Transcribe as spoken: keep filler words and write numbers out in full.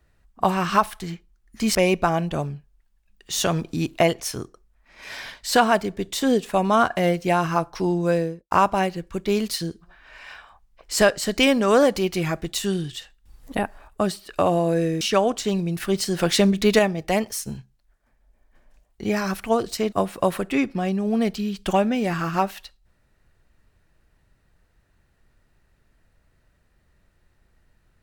og har haft det lige tilbage i barndommen, som i altid. Så har det betydet for mig, at jeg har kunne arbejde på deltid. Så, så det er noget af det, det har betydet. Ja. Og, og øh, sjove ting i min fritid, for eksempel det der med dansen. Jeg har haft råd til at, at fordybe mig i nogle af de drømme, jeg har haft.